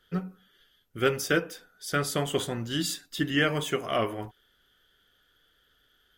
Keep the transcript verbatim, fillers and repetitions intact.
vingt-sept, cinq cent soixante-dix Tillières-sur-Avre